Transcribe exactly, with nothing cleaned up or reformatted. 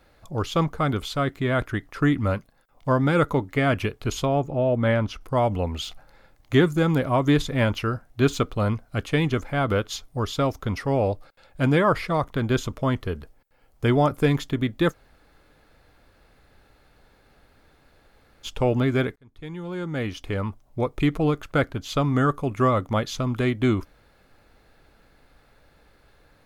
or some kind of psychiatric treatment, or a medical gadget to solve all man's problems. Give them the obvious answer, discipline, a change of habits, or self-control, and they are shocked and disappointed. They want things to be different. Told me that it continually amazed him what people expected some miracle drug might someday do.